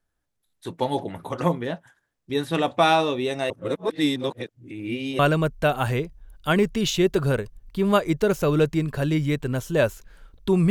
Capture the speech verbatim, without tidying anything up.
supongo como en Colombia, bien solapado, bien ahí, pero lindo, y मालमत्ता आहे आणि ती शेतघर किंवा इतर सवलतींखाली येत नसल्यास तुम्ही